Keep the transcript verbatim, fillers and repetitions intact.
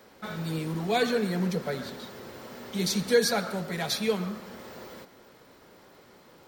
Ni uruguayo ni de muchos países. Y existió esa cooperación